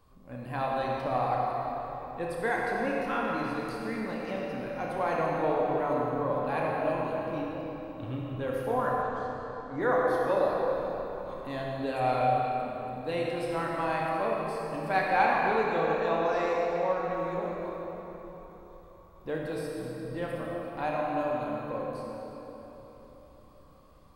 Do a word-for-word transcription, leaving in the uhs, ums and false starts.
and how they talk. It's very, to me, comedy is extremely intimate. That's why I don't go around the world. I don't know them people. Mm-hmm. They're foreigners. Europe's full of them. And uh, they just aren't my folks. In fact, I don't really go to L A or New York. They're just different. I don't know them folks.